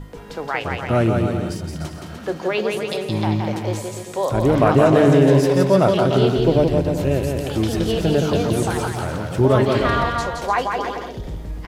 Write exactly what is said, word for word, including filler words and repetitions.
to write. The greatest impact that this book 다리오 마리아넬리는 세 번 아까도 흑보가 되는데 그 세 편을 한번 보고 있을까요? 조라이트